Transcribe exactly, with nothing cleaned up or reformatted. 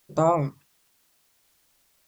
나